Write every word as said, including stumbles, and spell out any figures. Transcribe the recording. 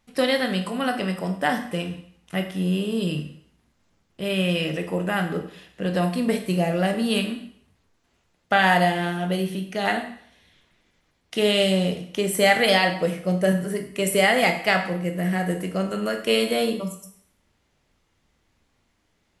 Historia también como la que me contaste, aquí eh, recordando, pero tengo que investigarla bien para verificar que, que sea real, pues contando, que sea de acá, porque ajá, te estoy contando aquella y no sé.